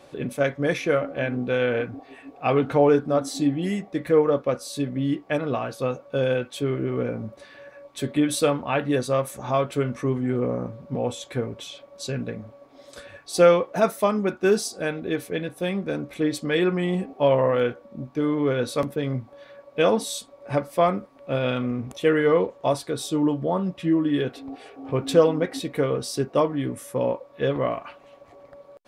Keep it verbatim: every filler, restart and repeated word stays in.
in fact measure, and uh, I will call it not C V decoder but C V analyzer uh, to um, to give some ideas of how to improve your Morse code sending. So have fun with this, and if anything, then please mail me or uh, do uh, something else. Have fun. Um, cheerio. Oscar Zulu one Juliet Hotel Mexico C W forever.